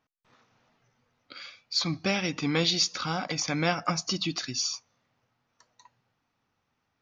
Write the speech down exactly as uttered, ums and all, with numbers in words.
Son père était magistrat et sa mère institutrice.